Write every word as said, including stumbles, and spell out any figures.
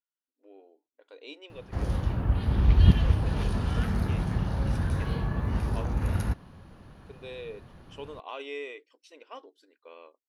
뭐 약간 A님 같은 경우는 근데 저는 아예 겹치는 게 하나도 없으니까